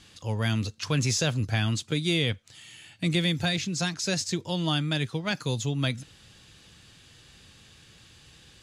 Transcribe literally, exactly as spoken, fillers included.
or around twenty-seven pounds per year. And giving patients access to online medical records will make